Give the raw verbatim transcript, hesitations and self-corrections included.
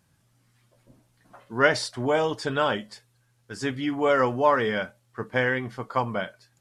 Rest well tonight, as if you were a warrior preparing for combat.